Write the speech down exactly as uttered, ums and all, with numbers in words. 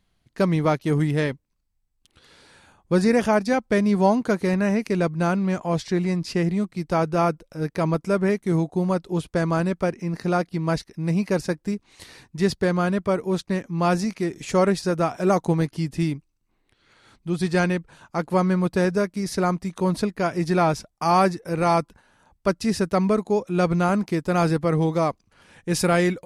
कमी वाक़ हुई है। वज़ीर ख़ारजा पेनी वोंग का कहना है कि लबनान में ऑस्ट्रेलियन शहरियों की तादाद का मतलब है कि हुकूमत उस पैमाने पर इनखला की मशक नहीं कर सकती जिस पैमाने पर उसने माजी के शोरश ज़दा इलाकों में की थी। दूसरी जानिब अक़वाम मुत्तहिदा की सलामती कौंसिल का इजलास आज रात पच्चीस सितंबर को लबनान के तनाज़े पर होगा। इसराइल